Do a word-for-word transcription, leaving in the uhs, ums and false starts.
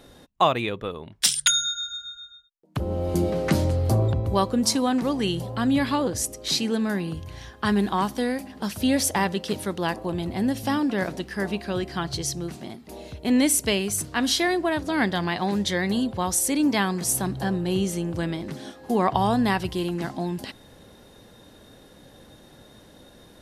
Audio Boom. Welcome to Unruly. I'm your host, Sheila Marie. I'm an author, a fierce advocate for Black women, and the founder of the Curvy Curly Conscious movement. In this space, I'm sharing what I've learned on my own journey while sitting down with some amazing women who are all navigating their own path.